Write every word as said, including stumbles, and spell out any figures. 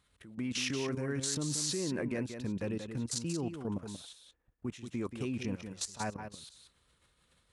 To be sure there is some sin against him that is concealed from us, which is the occasion of his silence.